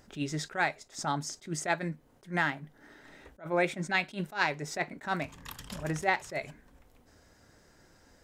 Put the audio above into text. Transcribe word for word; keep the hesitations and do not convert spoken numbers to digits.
Jesus Christ. Psalms two seven through nine. Revelations nineteen five, the second coming. What does that say?